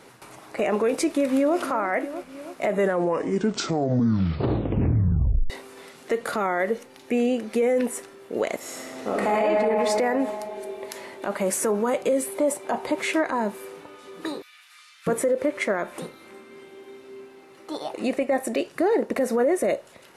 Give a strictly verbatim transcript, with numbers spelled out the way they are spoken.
Okay, I'm going to give you a card, and then I want you to tell me the card begins with. Okay, do you understand? Okay, so what is this a picture of? What's it a picture of? Deer. You think that's a deer? Good, because what is it?